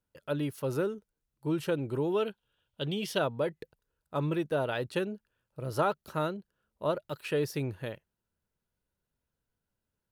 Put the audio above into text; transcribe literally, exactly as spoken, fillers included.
अली फ़ज़ल, Gulshan Grover, Anisa but, Amrita Raichand, Razzaq Khan और अक्षय सिंह हैं।